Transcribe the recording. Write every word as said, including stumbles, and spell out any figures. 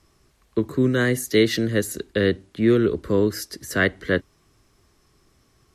Ukunai Station has a dual opposed side platform.